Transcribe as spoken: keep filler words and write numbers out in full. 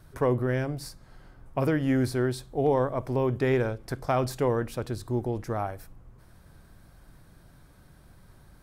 programs, other users, or upload data to cloud storage such as Google Drive.